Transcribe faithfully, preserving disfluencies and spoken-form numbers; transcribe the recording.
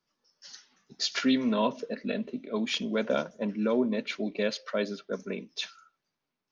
Extreme North Atlantic Ocean weather and low natural gas prices were blamed.